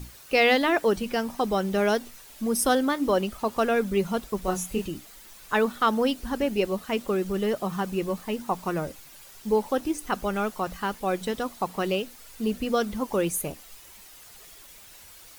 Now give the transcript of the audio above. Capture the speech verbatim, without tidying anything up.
কেৰালাৰ অধিকাংশ বন্দৰত মুছলমান বণিকসকলৰ বৃহৎ উপস্থিতি আৰু সাময়িকভাৱে ব্যৱসায় কৰিবলৈ অহা ব্যৱসায়ীসকলৰ বসতি স্থাপনৰ কথা পৰ্যটকসকলে লিপিবদ্ধ কৰিছে।